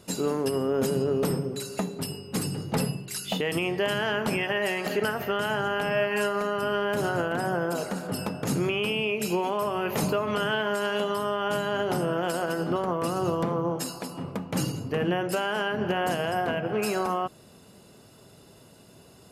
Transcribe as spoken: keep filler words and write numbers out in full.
شنیدم یک نفر می گفت و مردم دل بندر میاد.